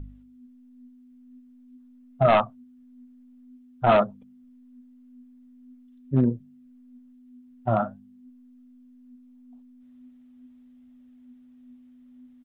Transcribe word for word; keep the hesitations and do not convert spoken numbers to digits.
हाँ हाँ। हम्म। हाँ